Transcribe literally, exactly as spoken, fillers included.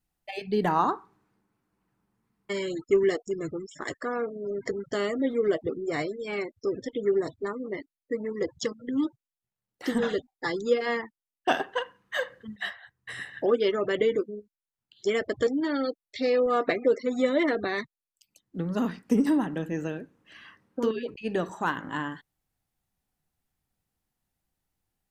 đi, đi đó. À, du lịch nhưng mà cũng phải có kinh tế mới du lịch được vậy nha. Tôi cũng thích đi du lịch lắm nè. Tôi du lịch trong nước, tôi du lịch tại gia. Ừ. Ủa vậy rồi bà đi được, vậy là bà tính ờ, theo ờ, bản đồ thế giới hả bà? Đúng rồi, tính theo bản đồ thế giới. Tôi Ừ. đi được khoảng à